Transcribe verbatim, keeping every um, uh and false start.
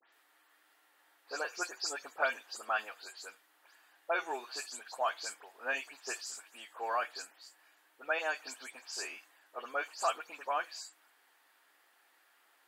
So let's look at some of the components of the manual system. Overall, the system is quite simple and only consists of a few core items. The main items we can see are the motor type looking device,